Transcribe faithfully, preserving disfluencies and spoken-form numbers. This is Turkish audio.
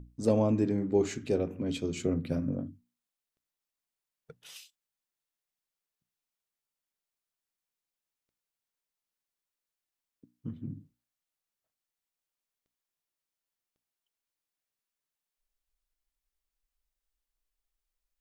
Zaman dilimi boşluk yaratmaya çalışıyorum kendime. Hı hı.